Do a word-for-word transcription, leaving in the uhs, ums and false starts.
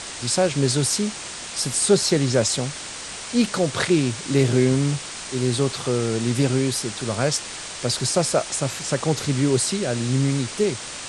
mais aussi cette socialisation, y compris les rhumes et les autres, les virus et tout le reste, parce que ça, ça, ça, ça contribue aussi à l'immunité.